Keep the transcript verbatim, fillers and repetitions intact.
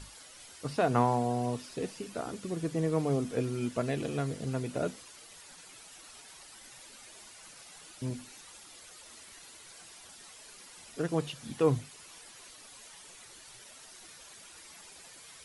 O sea, no sé si tanto porque tiene como el, el panel en la, en la mitad. Mm, Era como chiquito.